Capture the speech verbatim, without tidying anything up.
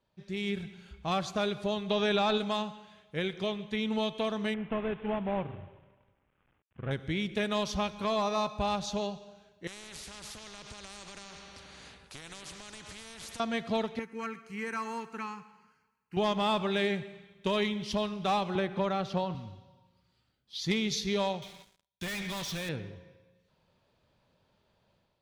Sentir hasta el fondo del alma el continuo tormento de tu amor. Repítenos a cada paso esa sola palabra que nos manifiesta mejor que cualquiera otra tu amable, tu insondable corazón. Sicio, tengo sed.